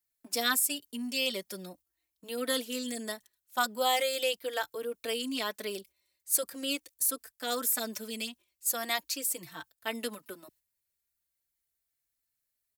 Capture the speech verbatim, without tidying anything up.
ജാസി ഇന്ത്യയിലെത്തുന്നു. ന്യൂഡൽഹിയിൽ നിന്ന് ഫഗ്വാരയിലേക്കുള്ള ഒരു ട്രെയിൻ യാത്രയിൽ സുഖ്മീത് സുഖ് കൗർ സന്ധുവിനെ സോനാക്ഷി സിൻഹ കണ്ടുമുട്ടുന്നു.